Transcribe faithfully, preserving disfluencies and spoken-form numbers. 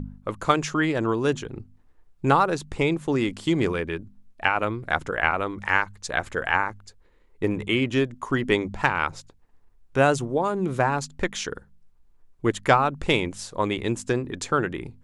of country and religion, not as painfully accumulated, atom after atom, act after act, in aged, creeping past, but as one vast picture, which God paints on the instant eternity